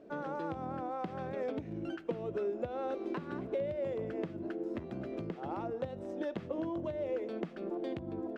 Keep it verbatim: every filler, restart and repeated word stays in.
For the love I had, I let slip away.